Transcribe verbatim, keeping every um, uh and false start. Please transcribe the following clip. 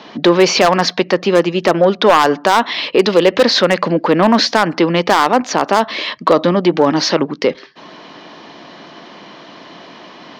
dove si ha un'aspettativa di vita molto alta e dove le persone comunque, nonostante un'età avanzata, godono di buona salute.